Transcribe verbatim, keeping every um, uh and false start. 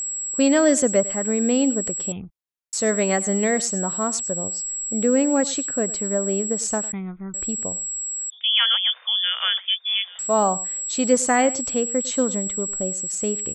Queen Elizabeth had remained with the king, serving as a nurse in the hospitals and doing what she could to relieve the suffering of her people. In the fall, she decided to take her children to a place of safety.